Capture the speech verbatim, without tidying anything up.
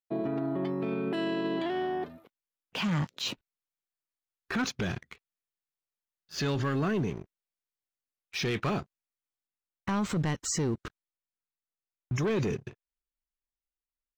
Catch. Cutback. Silver lining. Shape up. Alphabet soup. Dreaded.